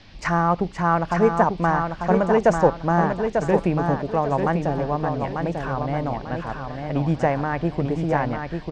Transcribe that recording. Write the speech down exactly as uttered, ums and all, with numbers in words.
เช้าทุกเช้านะคะที่จับมามันมันจะสดมากด้วยฝีมือของกุ๊กเราเรามั่นใจเลยว่ามันไม่ขาวแน่นอนนะครับอันนี้ดีใจมากที่คุณพิชยาเนี่ย